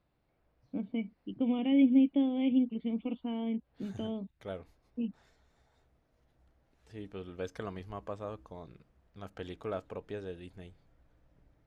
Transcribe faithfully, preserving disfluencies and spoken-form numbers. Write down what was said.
No sé. Y como ahora Disney todo es inclusión forzada en, en todo. Claro. Sí. Sí, pues ves que lo mismo ha pasado con las películas propias de Disney.